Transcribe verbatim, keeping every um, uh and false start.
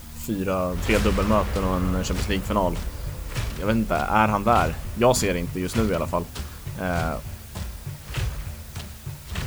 fyra, tre dubbelmöten och en Champions League-final. Jag vet inte, är han där? Jag ser inte just nu i alla fall. Eh,